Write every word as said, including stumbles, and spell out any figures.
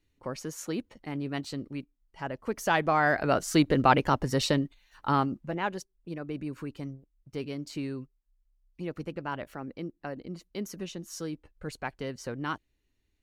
course, is sleep. And you mentioned we had a quick sidebar about sleep and body composition. Um, but now just, you know, maybe if we can dig into, you know, if we think about it from in, an in, insufficient sleep perspective, so not